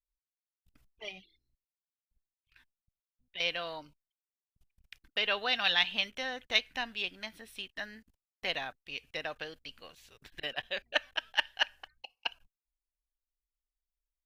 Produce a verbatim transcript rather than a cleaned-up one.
Sí. Pero, pero bueno, la gente de tech también necesitan terapia, terapéuticos. tera-